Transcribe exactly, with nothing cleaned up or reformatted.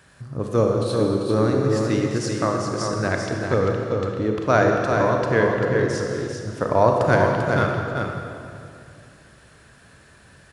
of those who would willingly see this consensus enacted code to be applied to all territories and for all time to come.